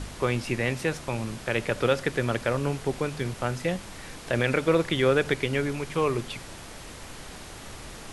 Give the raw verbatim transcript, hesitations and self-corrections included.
coincidencias con caricaturas que te marcaron un poco en tu infancia. También recuerdo que yo de pequeño vi mucho Los